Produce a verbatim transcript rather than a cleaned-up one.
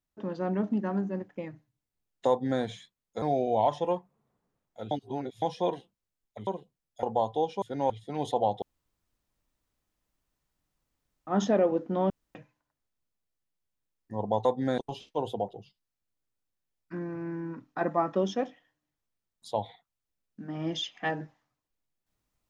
مش عرفني اتعمل سنة كام. طب ماشي، ألفين وعشرة، ألفين واتناشر، ألفين وأربعتاشر، ألفين وسبعتاشر. عشرة واتناشر. أربعة، طب ماشي اتناشر و17. أربعتاشر. صح. ماشي حلو.